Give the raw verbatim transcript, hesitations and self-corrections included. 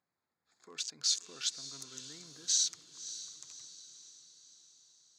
First things first, I'm gonna rename this.